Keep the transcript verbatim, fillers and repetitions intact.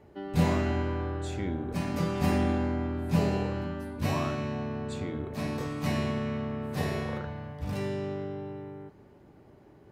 One, two, and a three, four. One, two, and a three, four.